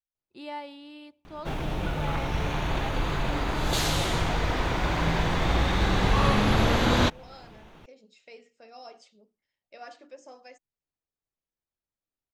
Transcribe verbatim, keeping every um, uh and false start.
E aí todo mundo é... Ana, que a gente fez, que foi ótimo. Eu acho que o pessoal vai